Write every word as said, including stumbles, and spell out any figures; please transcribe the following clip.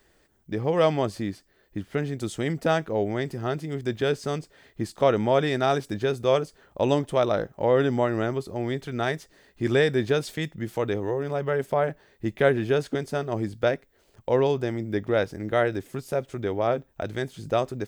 The whole realm was his. He plunged into swim tank or went hunting with the Just Sons. He scouted Molly and Alice, the Just Daughters, along twilight or early morning rambles on winter nights. He laid the Just feet before the roaring library fire. He carried the Just grandson on his back or rolled them in the grass and guided the footsteps through the wild adventures down to the